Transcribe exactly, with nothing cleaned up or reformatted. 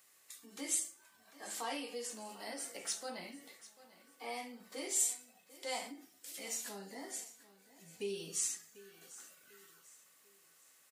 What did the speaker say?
This five is known as exponent, and this ten is called as base.